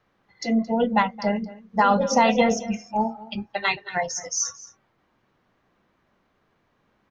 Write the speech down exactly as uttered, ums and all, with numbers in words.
Temple battled The Outsiders before Infinite Crisis.